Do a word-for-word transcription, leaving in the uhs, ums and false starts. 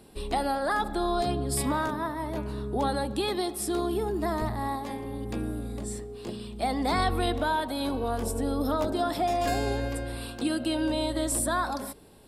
And I love the way you smile, wanna give it to you nice. And everybody wants to hold your hand. You give me this soft